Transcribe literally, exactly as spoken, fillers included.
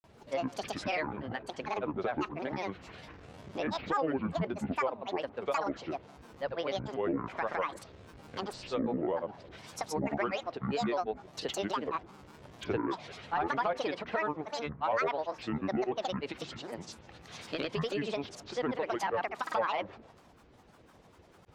And it was intended to celebrate the fellowship that we enjoy in Christ. And so, uh, so we're grateful to be able to do that. I'd like to turn our Bibles to the book of Ephesians. In Ephesians, specifically chapter five,